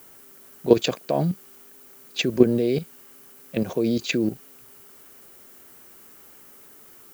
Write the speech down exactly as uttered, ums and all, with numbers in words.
Goh Chok Tong, Chew Boon Lay, and Hoey Choo.